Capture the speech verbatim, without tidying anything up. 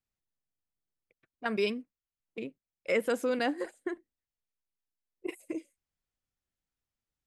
También, sí, esa es una.